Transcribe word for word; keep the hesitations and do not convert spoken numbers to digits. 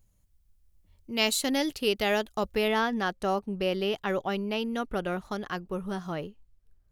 National থিয়েটাৰত opera, নাটক, বেলে আৰু অন্যান্য প্ৰদৰ্শন আগবঢ়োৱা হয়।